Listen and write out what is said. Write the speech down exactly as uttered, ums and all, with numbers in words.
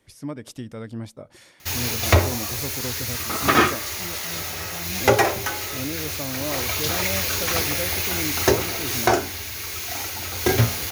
室まで来ていただきました。米田さん、どうもご足労くださってすみません。米田さんはお寺の大きさが具体的に伝わるとですね、